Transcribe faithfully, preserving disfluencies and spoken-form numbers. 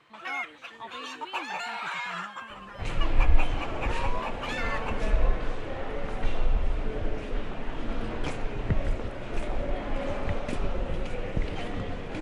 แล้วก็ออกไปวิ่งทำกิจกรรมนอกบ้าน